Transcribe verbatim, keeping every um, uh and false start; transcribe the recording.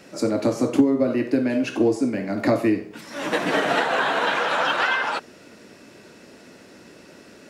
Also in der Tastatur überlebt der Mensch große Mengen an Kaffee.